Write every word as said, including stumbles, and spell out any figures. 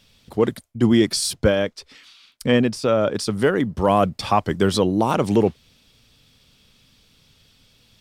What do we expect? And it's a, it's a very broad topic. There's a lot of little